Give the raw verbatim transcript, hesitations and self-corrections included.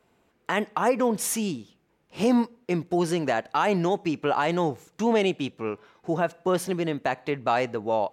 And I don't see him imposing that. I know people, I know too many people who have personally been impacted by the war.